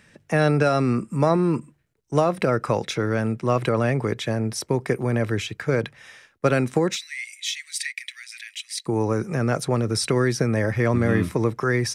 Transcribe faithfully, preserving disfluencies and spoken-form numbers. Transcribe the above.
And um, Mom loved our culture and loved our language and spoke it whenever she could. But unfortunately, she was taken to residential school, and that's one of the stories in there, Hail Mary, mm-hmm. full of grace.